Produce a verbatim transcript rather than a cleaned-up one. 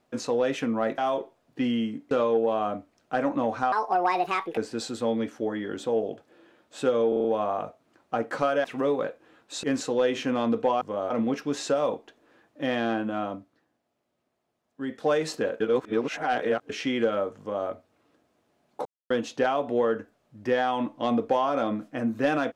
insulation right out. The so uh, I don't know how or why that happened, because this is only four years old. So uh, I cut it through it. So insulation on the bottom, which was soaked, and um, replaced it. It'll a sheet of uh, quarter inch dowel board down on the bottom, and then I